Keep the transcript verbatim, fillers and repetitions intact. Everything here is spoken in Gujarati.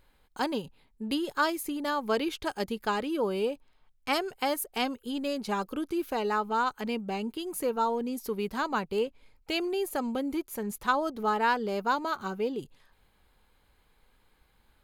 અને ડીઆઈસીના વરિષ્ઠ અધિકારીઓએ એમએસએમઈને જાગૃતિ ફેલાવવા અને બેંકિંગ સેવાઓની સુવિધા માટે તેમની સંબંધિત સંસ્થાઓ દ્વારા લેવામાં આવેલી